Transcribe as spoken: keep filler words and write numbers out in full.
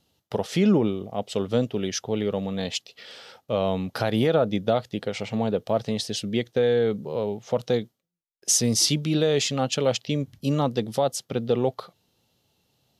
profilul absolventului școlii românești, cariera didactică și așa mai departe, niște subiecte foarte sensibile și în același timp inadecvați spre deloc